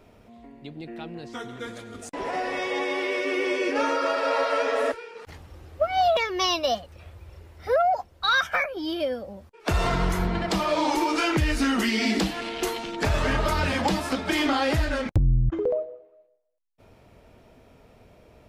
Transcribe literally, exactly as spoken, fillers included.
Dia punya calmness. Wait a minute. Who are you? Oh, the misery. Everybody wants to be my enemy.